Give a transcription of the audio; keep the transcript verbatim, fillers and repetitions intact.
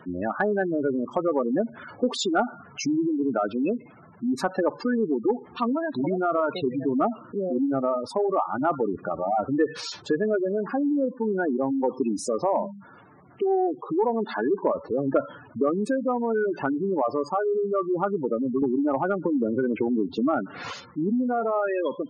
하이난 영상이 커져버리면 혹시나 중국인들이 나중에 이 사태가 풀리고도 우리나라 제주도나 네. 우리나라 서울을 안 와버릴까봐. 근데 제 생각에는 한류 열풍이나 이런 것들이 있어서 또 그거랑은 달릴 것 같아요. 그러니까 면세점을 단순히 와서 살려고 하기보다는 물론 우리나라 화장품 면세점이 좋은 게 있지만 우리나라의 어떤